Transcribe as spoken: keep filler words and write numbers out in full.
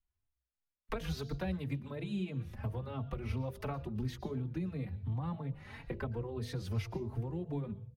Перше запитання від Марії. Вона пережила втрату близької людини, мами, яка боролася з важкою хворобою.